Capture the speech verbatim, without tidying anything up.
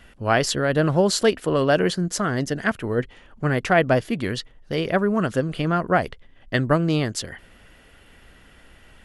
Why, sir, I done a whole slate full of letters and signs, and afterward, when I tried by figures, they every one of them came out right, and brung the answer.